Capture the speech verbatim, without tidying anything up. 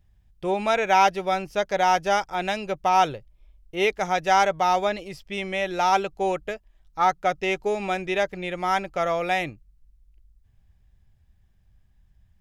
तोमर राजवंशक राजा अनङ्ग पाल, एक हजार बावन ईस्वीमे लाल कोट आ कतेको मन्दिरक निर्माण करओलनि।